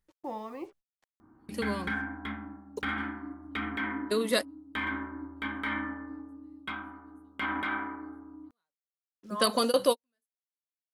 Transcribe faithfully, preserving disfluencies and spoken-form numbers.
fome. Muito bom. Eu já... Nossa. Então, quando eu tô